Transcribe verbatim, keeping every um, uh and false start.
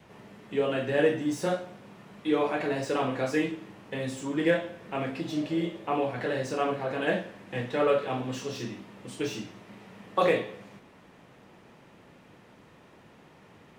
iyo nadaaradiisa iyo waxa kala haysanaa markaasay suuliga ama kitchenkii ama waxa kala haysanaa marka halkan ee toilet ama musqashii musqashii okay